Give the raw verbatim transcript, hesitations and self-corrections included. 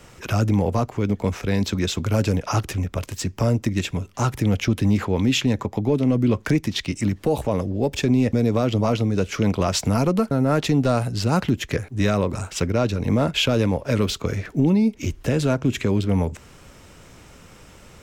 radimo ovakvu jednu konferenciju gdje su građani aktivni participanti, gdje ćemo aktivno čuti njihovo mišljenje, koliko god ono bilo kritički ili pohvalno, uopće nije. Meni je važno, važno mi da čujem glas naroda na način da zaključke dijaloga sa građanima šaljemo Europskoj uniji i te zaključke uzmemo